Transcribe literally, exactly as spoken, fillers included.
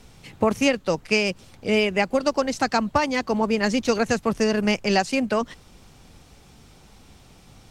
Por cierto, que eh, de acuerdo con esta campaña, como bien has dicho, gracias por cederme el asiento,